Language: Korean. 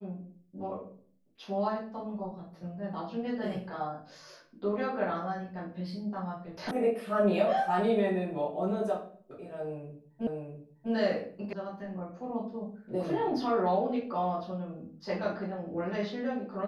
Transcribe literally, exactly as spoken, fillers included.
음, 뭐, 좋아했던 것 같은데, 나중에 네. 되니까 노력을 안 하니까 배신당하게 돼. 근데 감이요? 감이면은 뭐 언어적 이런, 이런 근데 문제 같은 걸 풀어도 그냥 네네. 잘 나오니까 저는 제가 그냥 원래 실력이 그런